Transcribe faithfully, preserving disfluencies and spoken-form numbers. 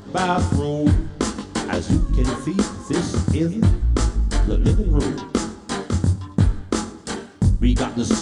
bathroom. As you can see, this is the living room. We got the